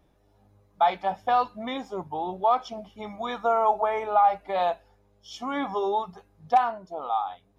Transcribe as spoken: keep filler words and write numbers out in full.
But I felt miserable watching him wither away like a shriveled dandelion.